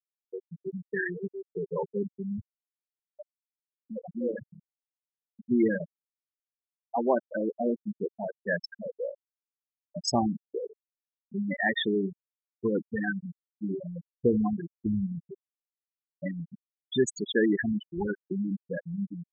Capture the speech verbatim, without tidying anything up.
Yeah, I watched. I, I listened to a podcast called uh, a Song Show, and they actually broke down the uh, four hundred themes, and just to show you how much work went into that movie,